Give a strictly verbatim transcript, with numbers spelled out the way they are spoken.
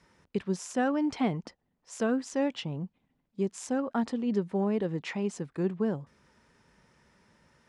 It was so intent, so searching, yet so utterly devoid of a trace of goodwill.